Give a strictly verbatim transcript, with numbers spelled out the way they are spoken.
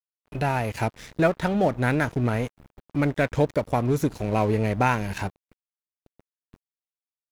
ได้ครับ แล้วทั้งหมดนั้นน่ะคุณไม้ มันกระทบกับความรู้สึกของเรายังไงบ้างอะครับ?